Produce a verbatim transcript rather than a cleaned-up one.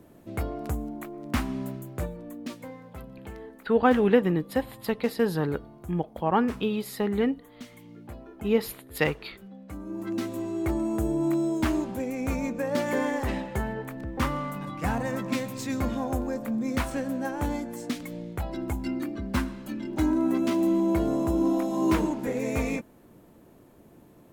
Tuɣal ula d nettat tettak-as azal meqqren i yisallen i as-tettak.